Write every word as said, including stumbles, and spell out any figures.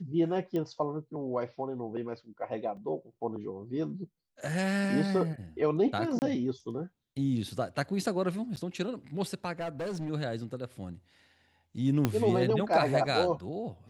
vi, né, que eles falando que o iPhone não vem mais com carregador, com fone de ouvido. É. Isso, eu nem tá pensei com... isso, né? Isso, tá, tá com isso agora, viu? Estão tirando. Você pagar dez mil reais no telefone e não, e não vem nenhum carregador. carregador.